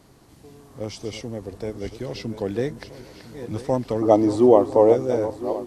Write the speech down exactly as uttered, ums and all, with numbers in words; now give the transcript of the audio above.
Është shumë e vërtetë dhe kjo, shumë kolegë në formë të organizuar, por edhe